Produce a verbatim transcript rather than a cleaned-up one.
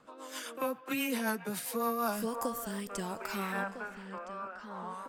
what we had before. Vocalfy dot com.